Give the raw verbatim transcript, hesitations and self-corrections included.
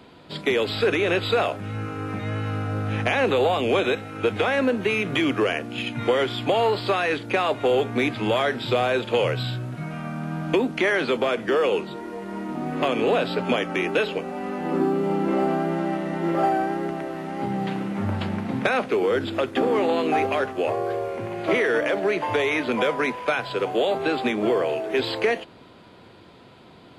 scale city in itself. And along with it, the Diamond D Dude Ranch, where small-sized cowpoke meets large-sized horse. Who cares about girls? Unless it might be this one. Afterwards, a tour along the Art Walk. Here, every phase and every facet of Walt Disney World is sketched